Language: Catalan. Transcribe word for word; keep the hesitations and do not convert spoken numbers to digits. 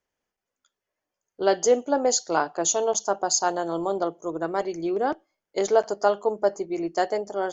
L'exemple més clar que això no està passant en el món del programari lliure és la total compatibilitat entre les